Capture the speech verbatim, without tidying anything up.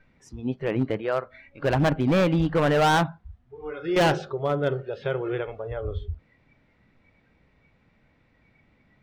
Ministro del Interior, Nicolás Martinelli, ¿cómo le va? Muy buenos días, ¿cómo andan? Un placer volver a acompañarlos.